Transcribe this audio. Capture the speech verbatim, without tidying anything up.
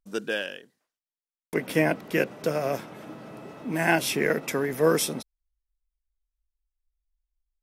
the day. We can't get uh, Nash here to reverse and